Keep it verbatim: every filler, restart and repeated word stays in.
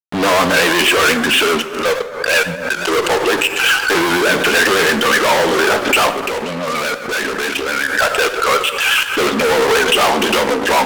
non ai resorting the Republic, and particularly in Donegal, we had to travel to Dublin on a regular basis, and in that case, because there was no other way to travel to Dublin from